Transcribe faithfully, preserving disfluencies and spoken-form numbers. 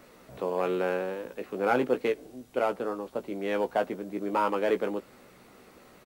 Al, ai funerali, perché tra l'altro erano stati i miei avvocati per dirmi ma magari per